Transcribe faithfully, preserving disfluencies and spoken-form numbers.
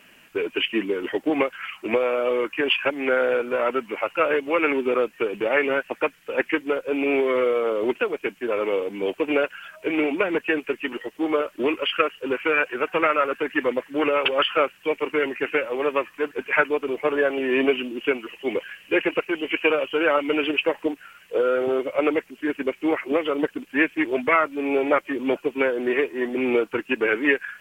تشكيل الحكومة، وما كانش همنا لا عدد الحقائب ولا الوزارات بعينها، فقط أكدنا أنه وتوا ثابتين على موقفنا أنه مهما كان تركيب الحكومة والأشخاص اللي فيها، إذا طلعنا على تركيبة مقبولة وأشخاص توفر فيهم الكفاءة ونظر الاتحاد الوطني الحر يعني ينجم يساند الحكومة. لكن تقريبا في قراءة سريعة ما نجمش نحكم. أنا مكتب سياسي مفتوح، نرجع المكتب السياسي ومن بعد نعطي موقفنا النهائي من التركيبة هذه.